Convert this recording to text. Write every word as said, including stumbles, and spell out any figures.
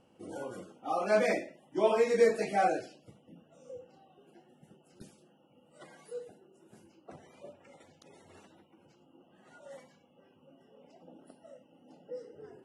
Agora bem, eu ri de ver te caras.